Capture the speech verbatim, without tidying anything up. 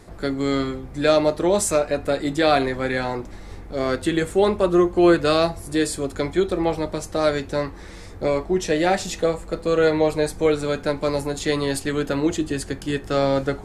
Как бы для матроса это идеальный вариант. Телефон под рукой, да, здесь вот компьютер можно поставить, там куча ящичков, которые можно использовать там по назначению, если вы там учитесь, какие-то документы